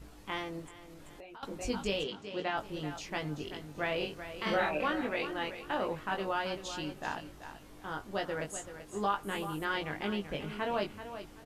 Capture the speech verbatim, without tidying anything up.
and up to date without being trendy, right? And right. wondering like, oh, how do I achieve that? Uh, whether it's lot ninety-nine or anything, how do I